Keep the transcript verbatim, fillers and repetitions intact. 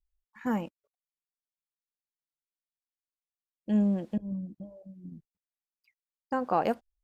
はい。うんうんうん。なんかや